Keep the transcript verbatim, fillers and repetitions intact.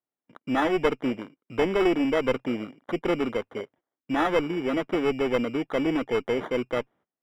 ನಾವು ಬರ್ತೀವಿ, ಬೆಂಗಳೂರಿಂದ ಬರ್ತೀವಿ ಚಿತ್ರದುರ್ಗಕ್ಕೆ. ನಾವಲ್ಲಿ ಒನಕೆ ಓಬವ್ವನದು ಕಲ್ಲಿನ ಕೋಟೆ ಸ್ವಲ್ಪ